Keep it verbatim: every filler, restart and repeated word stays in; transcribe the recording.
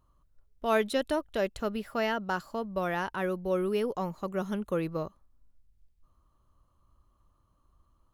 পৰ্যটক তথ্য বিষয়া বাসৱ বৰা আৰু বড়োৱেও অংশগ্ৰহণ কৰিব